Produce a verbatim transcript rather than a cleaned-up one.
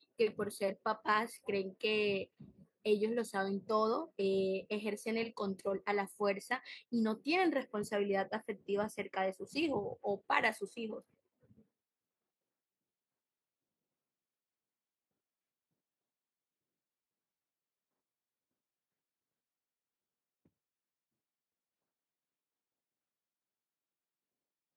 que por ser papás creen que ellos lo saben todo, eh, ejercen el control a la fuerza y no tienen responsabilidad afectiva acerca de sus hijos o para sus hijos.